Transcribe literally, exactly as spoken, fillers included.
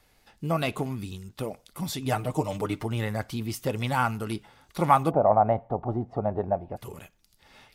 Non è convinto, consigliando a Colombo di punire i nativi sterminandoli, trovando però la netta opposizione del navigatore,